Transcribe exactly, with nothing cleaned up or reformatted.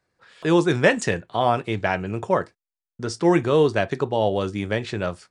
It was invented on a badminton court. The story goes that pickleball was the invention of